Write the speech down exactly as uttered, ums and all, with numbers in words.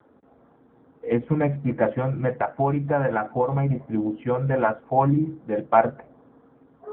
es una explicación metafórica de la forma y distribución de las folis del parque.